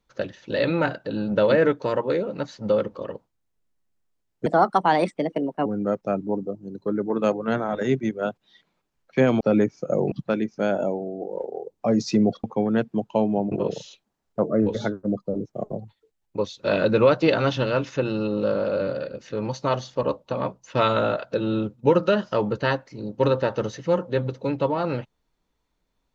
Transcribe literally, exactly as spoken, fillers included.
مختلف، لا إما الدوائر الكهربائية نفس الدوائر الكهربائية. تتوقف على إيه اختلاف المكون؟ المكون بقى بتاع البوردة، يعني كل بوردة بناء على ايه بيبقى فيها مختلف او مختلفة او اي سي مكونات مقاومة م- بص او اي بص حاجة مختلفة اه. بص آه، دلوقتي انا شغال في ال- في مصنع رسيفرات، تمام. فالبورده او بتاعه البورده بتاعه الرسيفر دي بتكون طبعا